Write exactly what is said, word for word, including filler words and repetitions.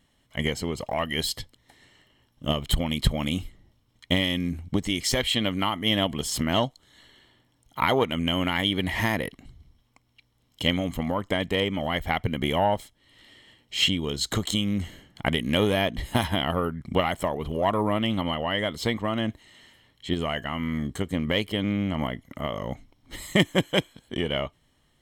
I guess it was August of twenty twenty. And with the exception of not being able to smell, I wouldn't have known I even had it. Came home from work that day. My wife happened to be off. She was cooking. I didn't know that. I heard what I thought was water running. I'm like, why you got the sink running? She's like, I'm cooking bacon. I'm like, uh-oh. You know.